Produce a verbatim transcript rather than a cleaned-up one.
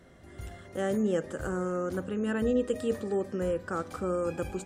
Нет, например, они не такие плотные, как, допустим,